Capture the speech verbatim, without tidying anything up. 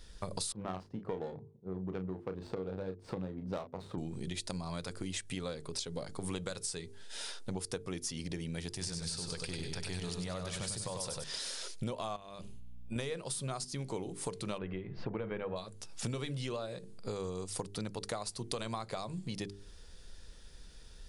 osmnácté kolo, budeme doufat, že se odehraje co nejvíc zápasů. I když tam máme takový špíle, jako třeba jako v Liberci nebo v Teplicích, kde víme, že ty země jsou taky, taky, taky hrozný, ale držíme si palce. No a nejen osmnáctému kolu Fortuna ligy se bude věnovat v novém díle uh, Fortuny podcastu To nemá kam. Vítejte